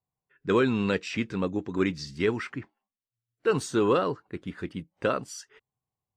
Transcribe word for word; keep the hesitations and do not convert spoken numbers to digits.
Довольно начитан, могу поговорить с девушкой. Танцевал, какие хотите танцы.